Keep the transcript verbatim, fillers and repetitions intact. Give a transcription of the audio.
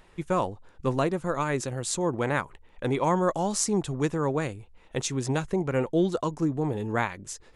She fell, the light of her eyes and her sword went out, and the armor all seemed to wither away, and she was nothing but an old ugly woman in rags.